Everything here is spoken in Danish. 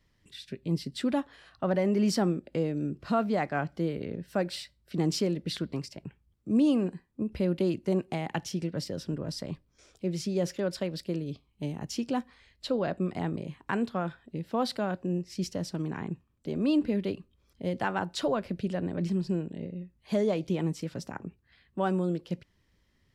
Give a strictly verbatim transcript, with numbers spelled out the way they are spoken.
institutter, og hvordan det ligesom øh, påvirker det, folks finansielle beslutningstagen. Min P H D, den er artikelbaseret, som du også sagde. Det vil sige, at jeg skriver tre forskellige øh, artikler. To af dem er med andre øh, forskere, den sidste er så min egen. Det er min P H D. Øh, der var to af kapitlerne, hvor ligesom sådan, øh, havde jeg idéerne til fra starten. Hvorimod mit kapitel